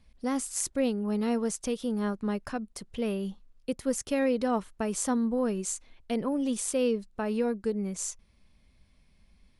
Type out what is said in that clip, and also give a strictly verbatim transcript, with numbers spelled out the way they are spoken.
Last spring when I was taking out my cub to play, it was carried off by some boys and only saved by your goodness.